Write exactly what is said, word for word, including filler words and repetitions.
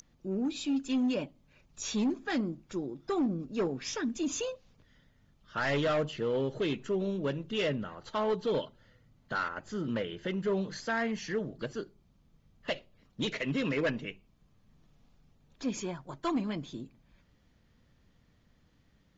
无需经验，勤奋主动有上进心，还要求会中文电脑操作，打字每分钟三十五个字。嘿，你肯定没问题。这些我都没问题。